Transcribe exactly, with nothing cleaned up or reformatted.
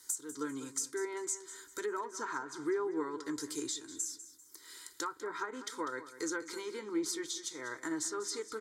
learning experience, but it also has real-world implications. Doctor Heidi Twork is our Canadian Research Chair and Associate